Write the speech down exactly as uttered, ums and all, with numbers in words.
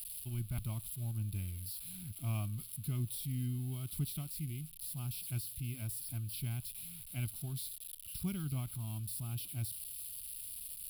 the way back Doc Foreman days. Um, go to uh, twitch.tv slash SPSMchat, and of course, twitter.com slash